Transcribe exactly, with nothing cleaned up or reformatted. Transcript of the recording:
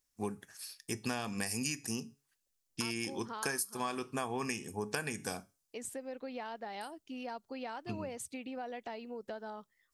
वो इतना महंगी थी कि आपको, उसका हाँ इस्तेमाल हाँ, उतना हो नहीं होता नहीं था। इससे मेरे को याद आया कि आपको याद है वो हम्म। एसटीडी वाला टाइम होता था,